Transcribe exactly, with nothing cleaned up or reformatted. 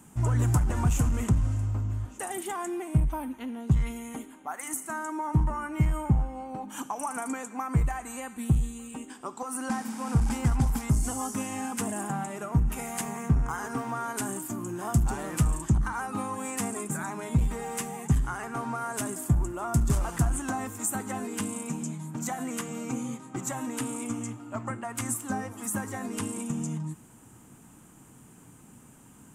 Only part them a show me. They shot me on energy, but this time I'm brand new. I wanna make mommy daddy happy, cause life gonna be a movie. No care, but I don't care. I know my life full of joy. I know I go win anytime, any day. I know my life full of joy. Cause life is a journey, journey, journey. Your brother, this life is a journey.